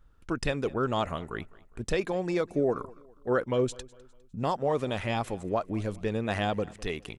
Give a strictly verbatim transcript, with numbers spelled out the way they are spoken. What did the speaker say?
Pretend that we're not hungry, to take only a quarter, or at most, not more than a half of what we have been in the habit of taking.